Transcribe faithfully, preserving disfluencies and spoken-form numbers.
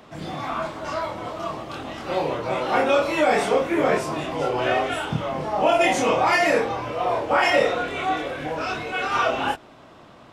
Ajde, otkrivaj se, otkrivaj se. Odlično, ajde, ajde.